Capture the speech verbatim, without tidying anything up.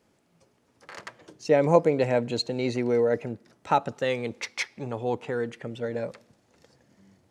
See, I'm hoping to have just an easy way where I can pop a thing and, and the whole carriage comes right out.